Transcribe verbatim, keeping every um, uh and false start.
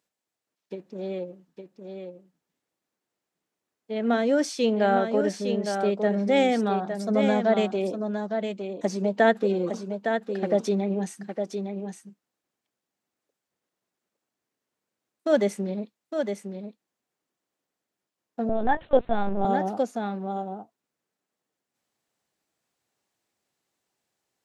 てて、てて。で、まあ、両親で、まがあ、ゴ両ルフ親してがいたゴルのフで、していまたあ、のそので、流れまあ、そでの流れで始めたっていう始めたっていう形になりますね。形になります。そうですね。そうですね。あの、夏子さん夏は、子さんは、